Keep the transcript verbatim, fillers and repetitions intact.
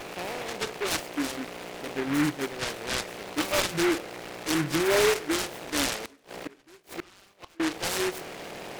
stupid, but they need to take the right direction. Go out and do it. Enjoy this day. This is